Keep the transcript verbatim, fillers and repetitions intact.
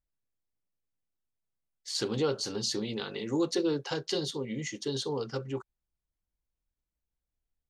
什么叫只能使用一两年？如果这个它赠送允许赠送了，它不就